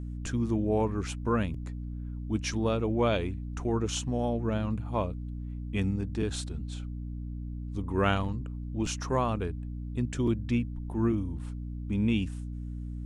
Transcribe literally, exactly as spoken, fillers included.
to the water's brink, which led away toward a small round hut in the distance. The ground was trodden into a deep groove beneath